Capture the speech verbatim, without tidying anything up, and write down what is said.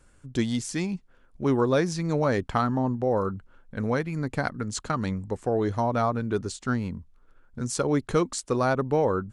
Do ye see? We were lazing away time on board, and waiting the captain's coming before we hauled out into the stream. And so we coaxed the lad aboard,